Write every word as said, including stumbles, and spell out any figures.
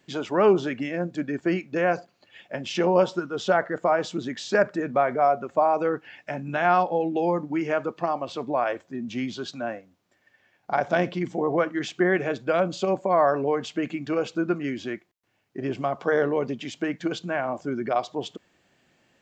Jesus rose again to defeat death and show us that the sacrifice was accepted by God the Father. And now, O Lord, we have the promise of life in Jesus' name. I thank you for what your Spirit has done so far, Lord, speaking to us through the music. It is my prayer, Lord, that you speak to us now through the gospel story.